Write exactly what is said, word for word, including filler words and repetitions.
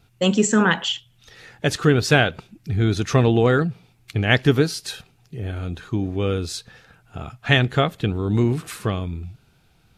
Thank you so much. That's Kareem Assad, who's a Toronto lawyer, an activist, and who was uh, handcuffed and removed from